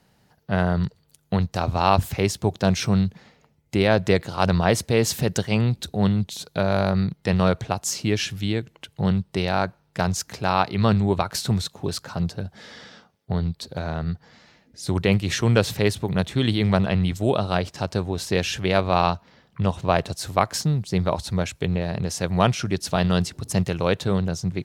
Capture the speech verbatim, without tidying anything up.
Ähm, und da war Facebook dann schon der, der gerade MySpace verdrängt und ähm, der neue Platzhirsch wirkt und der ganz klar immer nur Wachstumskurs kannte. Und ähm, so denke ich schon, dass Facebook natürlich irgendwann ein Niveau erreicht hatte, wo es sehr schwer war, noch weiter zu wachsen. Sehen wir auch zum Beispiel in der, in der seven one Studie, zweiundneunzig Prozent der Leute, und da sind wir